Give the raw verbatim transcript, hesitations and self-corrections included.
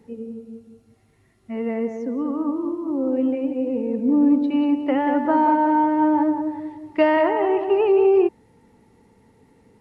रसूले मुजतबा कही